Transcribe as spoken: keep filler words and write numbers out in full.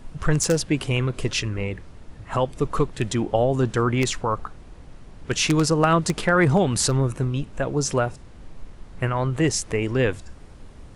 The princess became a kitchen maid, helped the cook to do all the dirtiest work, but she was allowed to carry home some of the meat that was left, and on this they lived.